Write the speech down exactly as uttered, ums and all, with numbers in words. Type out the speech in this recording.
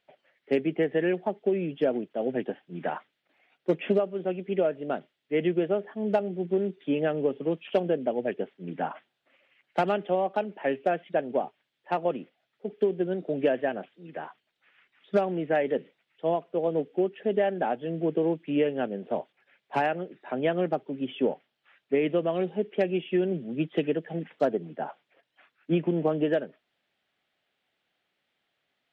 대비 태세를 확고히 유지하고 있다고 밝혔습니다. 또 추가 분석이 필요하지만 내륙에서 상당 부분 비행한 것으로 추정된다고 밝혔습니다. 다만 정확한 발사 시간과 사거리, 속도 등은 공개하지 않았습니다. 순항미사일은 정확도가 높고 최대한 낮은 고도로 비행하면서 방향, 방향을 바꾸기 쉬워 레이더망을 회피하기 쉬운 무기체계로 평가됩니다. 이 군 관계자는